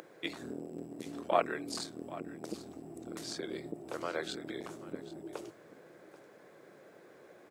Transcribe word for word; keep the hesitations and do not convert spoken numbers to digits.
quadrants, quadrants of the city. There might actually be, might actually be.